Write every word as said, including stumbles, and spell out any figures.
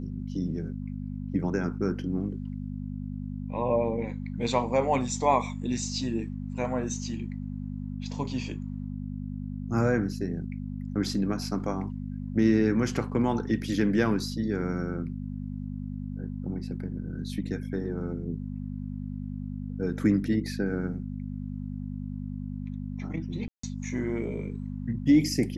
qui, euh, qui vendait un peu à tout le monde. Oh ouais, mais genre vraiment l'histoire, elle est stylée. Vraiment, elle est stylée. J'ai trop kiffé. Ah ouais, mais c'est ah, le cinéma, c'est sympa, hein. Mais moi, je te recommande. Et puis j'aime bien aussi, euh, euh, comment il s'appelle, euh, celui qui a fait euh, euh, Twin Peaks. euh, ah, Twin Peaks, tu... euh, Twin Peaks, c'est qui